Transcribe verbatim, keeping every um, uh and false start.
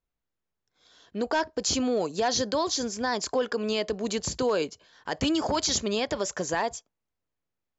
Ну как почему? Я же должен знать, сколько мне это будет стоить, а ты не хочешь мне этого сказать.